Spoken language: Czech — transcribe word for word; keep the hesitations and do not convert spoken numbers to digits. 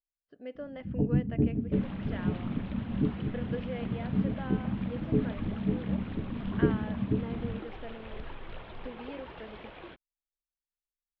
mi to nefunguje tak, jak bych to přála. Protože já třeba něco zmanifestuju a najednou dostanu tu víru v to, že to